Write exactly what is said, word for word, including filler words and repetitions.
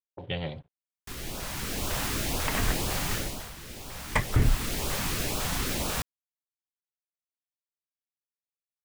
ยังไง